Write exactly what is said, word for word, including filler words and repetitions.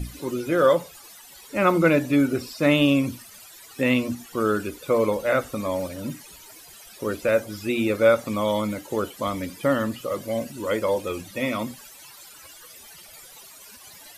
equal to zero. And I'm going to do the same thing for the total ethanol in. Of course, that's Z of ethanol in the corresponding terms, so I won't write all those down.